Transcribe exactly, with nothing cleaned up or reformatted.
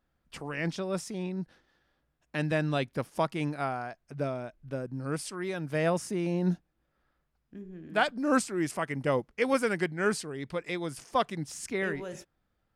tarantula scene, and then like the fucking uh the the nursery unveil scene. Mm-hmm. That nursery is fucking dope. It wasn't a good nursery, but it was fucking scary. It was